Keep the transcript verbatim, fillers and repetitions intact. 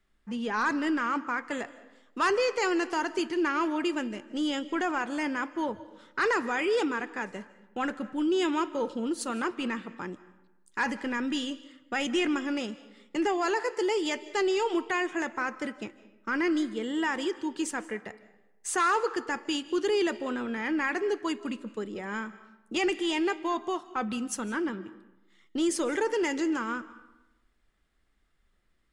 அது யாருன்னு நான் பார்க்கல. வந்தியத்தேவனை துரத்திட்டு நான் ஓடி வந்தேன். நீ என் கூட வரலன்னா போ, ஆனா வழிய மறக்காத, உனக்கு புண்ணியமா போகும்னு சொன்னா பினாகபாணி. அதுக்கு நம்பி, வைத்தியர் மகனே, இந்த உலகத்துல எத்தனையோ முட்டாள்களை பார்த்திருக்கேன், ஆனா நீ எல்லாரையும் தூக்கி சாப்பிட்டுட்ட. சாவுக்கு தப்பி குதிரையில போனவனை நடந்து போய் பிடிக்க போறியா? எனக்கு என்ன போ போ அப்படின்னு சொன்னா நம்பி. நீ சொல்றது நிஜம்தான்.